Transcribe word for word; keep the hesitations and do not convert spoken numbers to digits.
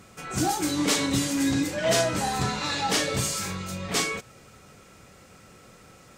Tell me when you realize